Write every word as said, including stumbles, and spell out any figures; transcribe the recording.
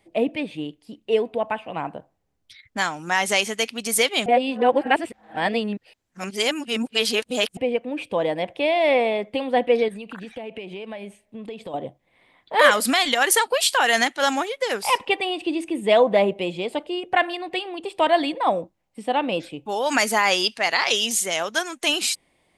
R P G que eu tô apaixonada. Não, mas aí você tem que me dizer mesmo. E aí, jogos dessa semana, Vamos dizer, M P G. R P G com história, né? Porque tem uns RPGzinho que diz que é R P G, mas não tem história. Ah, os melhores são com história, né? Pelo amor de É Deus. porque tem gente que diz que Zelda é R P G, só que pra mim não tem muita história ali, não. Sinceramente. Pô, mas aí, peraí, Zelda não tem história.